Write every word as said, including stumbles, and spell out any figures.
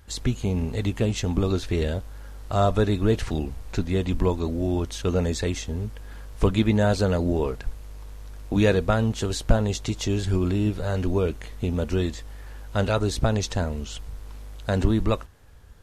Speaking Education Blogosphere are very grateful to the EduBlog Awards organization for giving us an award. We are a bunch of Spanish teachers who live and work in Madrid and other Spanish towns, and we blog